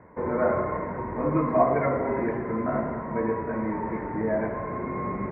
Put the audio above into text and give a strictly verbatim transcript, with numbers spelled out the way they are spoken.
ಒಂದು ಸಾವಿರ ಕೋಟಿಯಷ್ಟನ್ನು ಬಜೆಟ್ನಲ್ಲಿ ಇಟ್ಟಿದ್ದಾರೆ.